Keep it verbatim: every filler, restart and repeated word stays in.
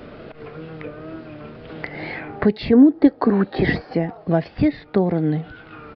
почему ты крутишься во все стороны?